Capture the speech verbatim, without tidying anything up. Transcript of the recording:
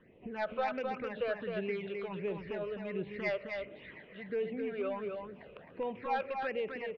na forma do projeto de lei de conversão número sete de dois mil e onze, conforme parecer